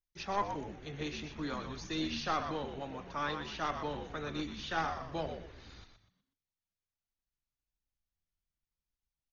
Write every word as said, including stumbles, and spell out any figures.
charcoal in Haitian Creole. You say charbon one more time, charbon. Finally, charbon.